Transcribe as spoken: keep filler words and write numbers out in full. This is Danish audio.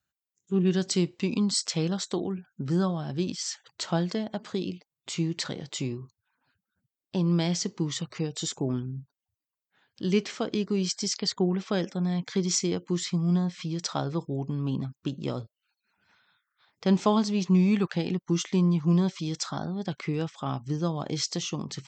Du lytter til Byens Talerstol, Hvidovre Avis, tolvte april tyve treogtyve. En masse busser kører til skolen. Lidt for egoistisk af skoleforældrene at kritisere bus et hundrede og fireogtredive-ruten, mener B J. Den forholdsvis nye lokale buslinje et hundrede og fireogtredive, der kører fra Hvidovre S-station til